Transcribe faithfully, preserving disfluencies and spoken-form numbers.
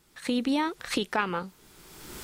jibia, jicama.